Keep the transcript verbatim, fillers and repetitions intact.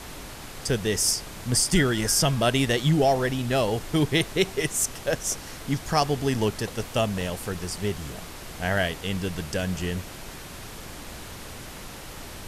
to this mysterious somebody that you already know who it is, because you've probably looked at the thumbnail for this video. Alright, into the dungeon.